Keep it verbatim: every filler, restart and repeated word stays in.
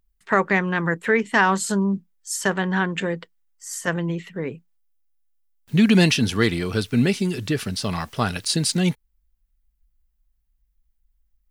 program number three thousand seven hundred seventy-three. New Dimensions Radio has been making a difference on our planet since nineteen